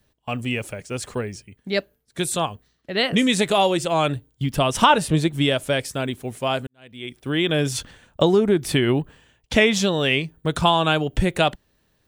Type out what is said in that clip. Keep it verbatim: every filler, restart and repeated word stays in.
on V F X. That's crazy. Yep. It's a good song. It is. New music always on Utah's hottest music, V F X ninety-four point five and ninety-eight point three. And as alluded to, occasionally, McCall and I will pick up